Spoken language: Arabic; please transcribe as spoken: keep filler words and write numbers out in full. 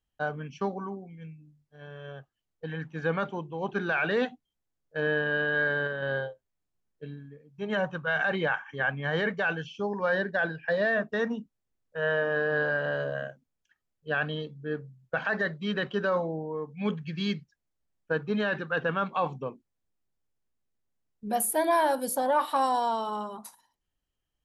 آه، من شغله ومن آه، الالتزامات والضغوط اللي عليه. آه، الدنيا هتبقى اريح، يعني هيرجع للشغل وهيرجع للحياه تاني. آه، يعني ب- بحاجه جديده كده وبمود جديد، فالدنيا هتبقى تمام افضل. بس انا بصراحة